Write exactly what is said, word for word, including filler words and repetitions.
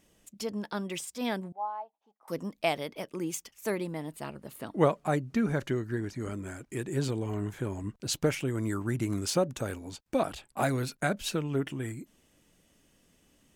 didn't understand why he couldn't edit at least thirty minutes out of the film. Well, I do have to agree with you on that. It is a long film, especially when you're reading the subtitles. But I was absolutely